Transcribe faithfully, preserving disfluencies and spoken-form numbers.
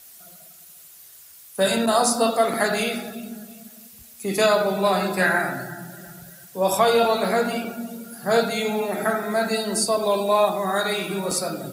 فإن أصدق الحديث كتاب الله تعالى، وخير الهدي هدي محمد صلى الله عليه وسلم،